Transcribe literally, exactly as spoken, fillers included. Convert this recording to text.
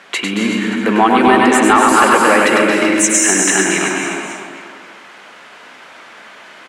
T. The monument is now celebrating its centennial.